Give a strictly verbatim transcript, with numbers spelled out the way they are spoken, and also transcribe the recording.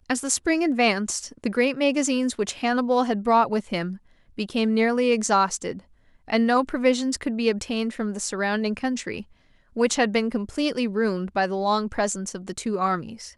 As the spring advanced, the great magazines which Hannibal had brought with him became nearly exhausted, and no provisions could be obtained from the surrounding country, which had been completely ruined by the long presence of the two armies.